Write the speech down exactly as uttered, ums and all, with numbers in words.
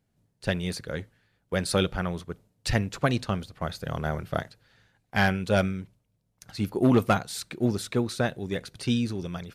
ten years ago, when solar panels were ten, twenty times the price they are now, in fact. And um, so you've got all of that, all the skill set, all the expertise, all the manu